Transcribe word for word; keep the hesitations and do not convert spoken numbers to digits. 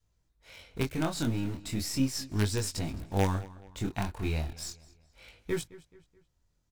It can also mean to cease resisting or to acquiesce. Here's